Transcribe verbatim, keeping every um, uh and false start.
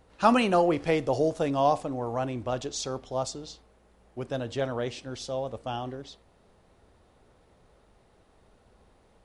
How many know we paid the whole thing off and we're running budget surpluses within a generation or so of the founders?